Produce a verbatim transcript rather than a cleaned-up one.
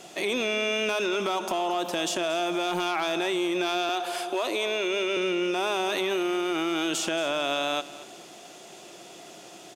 إن البقرة شابه علينا وإنا إن شاء